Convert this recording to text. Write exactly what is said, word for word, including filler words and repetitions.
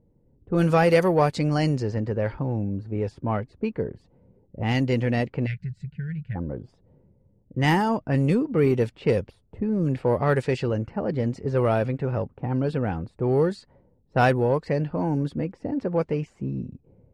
to invite ever-watching lenses into their homes via smart speakers and internet-connected security cameras. Now, a new breed of chips tuned for artificial intelligence is arriving to help cameras around stores, sidewalks, and homes make sense of what they see.